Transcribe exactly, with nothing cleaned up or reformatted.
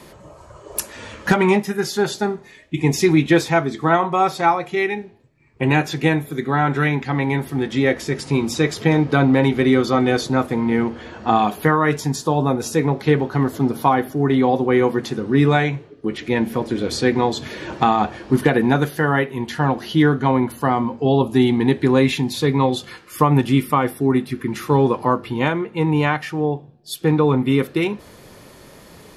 Coming into the system, you can see we just have his ground bus allocated, and that's again for the ground drain coming in from the G X sixteen six pin. Done many videos on this, nothing new. Uh, ferrites installed on the signal cable coming from the five forty all the way over to the relay, which again filters our signals. Uh, we've got another ferrite internal here going from all of the manipulation signals from the G five forty to control the R P M in the actual spindle and V F D.